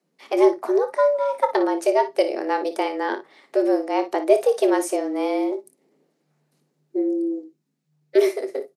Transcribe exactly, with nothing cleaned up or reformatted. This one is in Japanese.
え、なんかこの考え方間違ってるよなみたいな部分がやっぱ出てきますよね。うん